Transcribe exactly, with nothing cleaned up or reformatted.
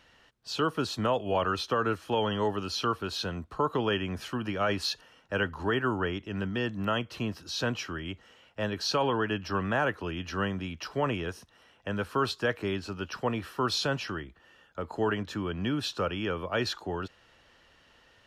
Surface meltwater started flowing over the surface and percolating through the ice at a greater rate in the mid-nineteenth century and accelerated dramatically during the twentieth and the first decades of the twenty-first century, according to a new study of ice cores.